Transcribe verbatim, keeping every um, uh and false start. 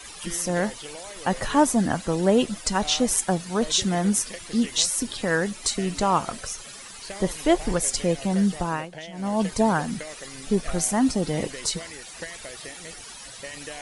Sir, a cousin of the late Duchess of Richmond's, each secured two dogs. The fifth was taken by General Dunn, who presented it to